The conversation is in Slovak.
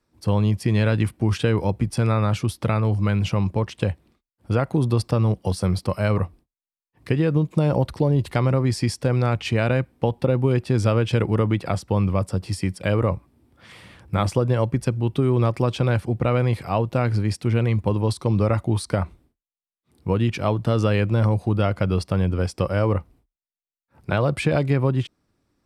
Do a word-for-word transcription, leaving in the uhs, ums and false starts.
Colníci neradi vpúšťajú opice na našu stranu v menšom počte. Za kus dostanú osemsto eur. Keď je nutné odkloniť kamerový systém na čiare, potrebujete za večer urobiť aspoň dvadsaťtisíc eur. Následne opice putujú natlačené v upravených autách s vystúženým podvozkom do Rakúska. Vodič auta za jedného chudáka dostane dvesto eur. Najlepšie, ak je vodič